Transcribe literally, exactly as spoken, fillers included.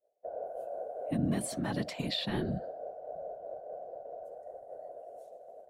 in this meditation.